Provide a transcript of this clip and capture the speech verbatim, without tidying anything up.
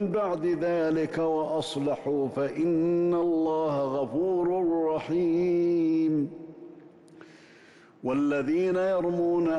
بعد ذلك وأصلحوا فإن الله غفور رحيم. والذين يرمون